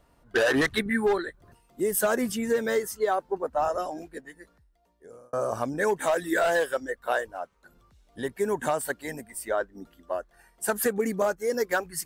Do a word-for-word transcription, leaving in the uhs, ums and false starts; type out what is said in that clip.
बैरिया की भी वॉल है। ये सारी चीजें मैं इसलिए आपको बता रहा हूँ कि देखिए हमने उठा लिया है गमे कायनात का, लेकिन उठा सके न किसी आदमी की बात। सबसे बड़ी बात यह ना कि हम किसी